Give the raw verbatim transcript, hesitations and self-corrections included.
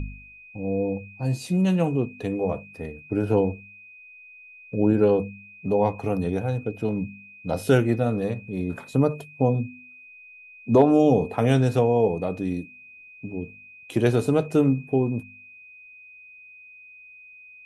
어, 한 십 년 정도 된 것 같아. 그래서 오히려 너가 그런 얘기를 하니까 좀 낯설긴 하네. 이 스마트폰 너무 당연해서 나도 이, 뭐, 길에서 스마트폰